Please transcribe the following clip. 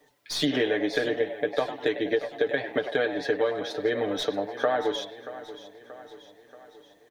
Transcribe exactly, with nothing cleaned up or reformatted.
Siililegi selge, et apteegikette pehmelt öeldes ei valmista võimalus oma praegust